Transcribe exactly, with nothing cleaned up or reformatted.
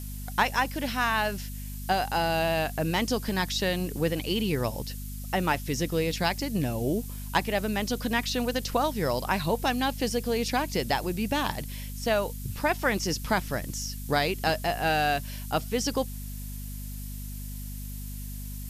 I, I could have a, a, a mental connection with an eighty-year-old. Am I physically attracted? No. I could have a mental connection with a twelve-year-old. I hope I'm not physically attracted. That would be bad. So preference is preference, right? A, a, a physical